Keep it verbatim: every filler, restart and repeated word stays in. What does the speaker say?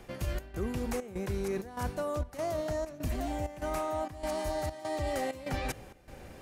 तू मेरी रातों के